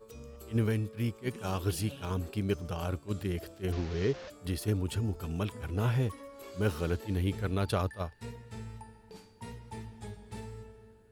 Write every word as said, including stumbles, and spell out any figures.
Inventory के कागजी काम की मिकदार को देखते हुए, जिसे मुझे मुकम्मल करना है, मैं गलती नहीं करना चाहता।